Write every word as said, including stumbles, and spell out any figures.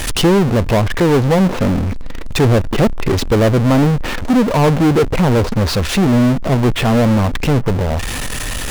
killed Lapashka was one thing. To have kept his beloved money would have argued a callousness of feeling of which I am not capable.